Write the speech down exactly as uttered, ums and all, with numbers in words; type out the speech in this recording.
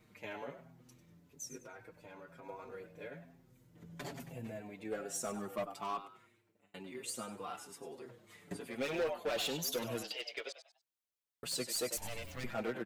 camera. You can see the backup camera come on right there. And then we do have a sunroof up top and your sunglasses holder. So if you have any more questions, don't hesitate to give us four six six, nine eight three hundred or